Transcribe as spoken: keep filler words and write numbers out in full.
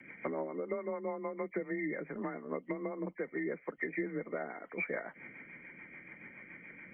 No, no, no, no, no, no, no te rías, hermano, no, no, no, no te rías, porque sí es verdad, o sea,